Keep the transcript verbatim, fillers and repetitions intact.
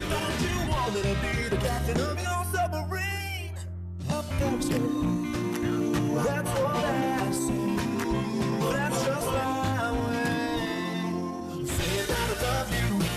Don't you wanna be the captain of your submarine? Up goes you. That's what I see. That's just my way. Saying that I love you.